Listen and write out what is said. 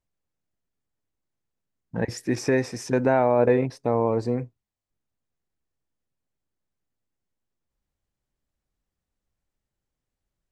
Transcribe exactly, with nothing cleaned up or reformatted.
Mas Isso é, isso é da hora, hein? Star Wars, hein?